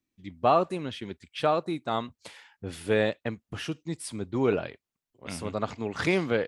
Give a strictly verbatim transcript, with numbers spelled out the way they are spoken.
דיברתי עם נשים ותקשרתי איתם, והם פשוט נצמדו אליי. זאת אומרת, אנחנו הולכים,